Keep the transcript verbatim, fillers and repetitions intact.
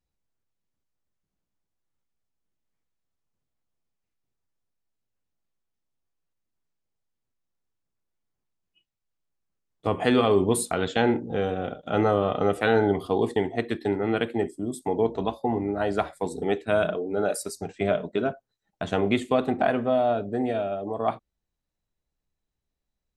طب حلو قوي. بص، علشان آه، انا انا فعلا اللي مخوفني من حته ان انا راكن الفلوس موضوع التضخم، وان انا عايز احفظ قيمتها او ان انا استثمر فيها او كده، عشان ما اجيش في وقت انت عارف بقى الدنيا مره واحده.